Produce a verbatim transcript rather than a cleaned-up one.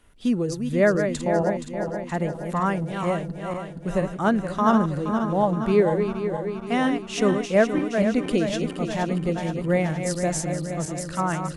He was very tall, had a fine head, with an uncommonly long beard, and showed every indication of having been a grand specimen of his kind.